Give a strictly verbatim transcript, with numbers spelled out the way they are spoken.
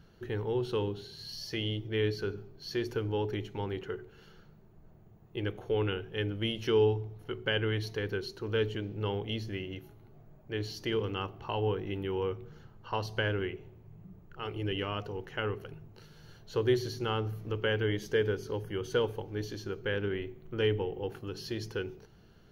You can also see there's a system voltage monitor in the corner and visual battery status to let you know easily if there's still enough power in your house battery in the yard or caravan. So this is not the battery status of your cell phone. This is the battery label of the system